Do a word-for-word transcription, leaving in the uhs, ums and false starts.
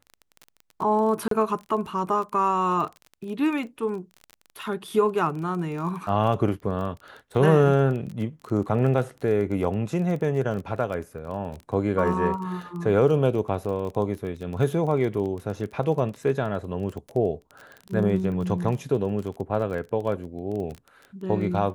어, 제가 갔던 바다가 이름이 좀 잘 기억이 안 나네요. 아, 그러셨구나. 네. 저는 이- 그 강릉 갔을 때 그 영진해변이라는 바다가 있어요. 거기가 이제 제가 아, 여름에도 가서 거기서 이제 뭐 해수욕하기도 사실 파도가 세지 않아서 너무 좋고, 그다음에 이제 뭐 저 음, 경치도 너무 좋고 바다가 예뻐가지고 거기 네. 가